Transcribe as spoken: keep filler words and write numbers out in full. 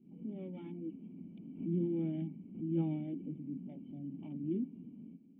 around your yard is a reflection of you.